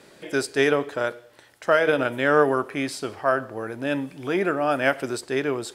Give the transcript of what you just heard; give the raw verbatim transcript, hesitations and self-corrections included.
This dado cut, try it on a narrower piece of hardboard, and then later on, after this dado is